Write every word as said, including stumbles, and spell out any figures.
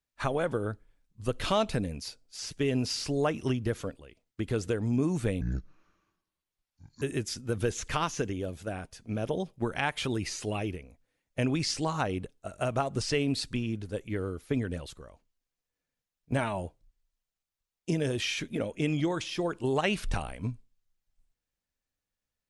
However, the continents spin slightly differently because they're moving. It's the viscosity of that metal. We're actually sliding, and we slide about the same speed that your fingernails grow. Now, in a sh- you know, in your short lifetime,